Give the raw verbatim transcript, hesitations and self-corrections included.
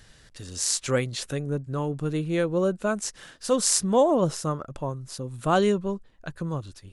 'Tis a strange thing that nobody here will advance so small a sum upon so valuable a commodity.